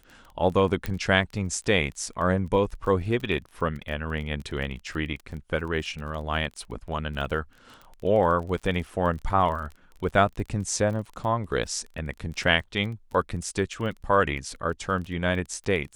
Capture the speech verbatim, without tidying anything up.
although the contracting states are in both prohibited from entering into any treaty, confederation, or alliance with one another, or with any foreign power, without the consent of Congress, and the contracting or constituent parties are termed United States